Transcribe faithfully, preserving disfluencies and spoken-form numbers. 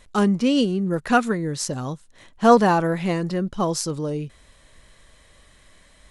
Undine, recovering herself, held out her hand impulsively.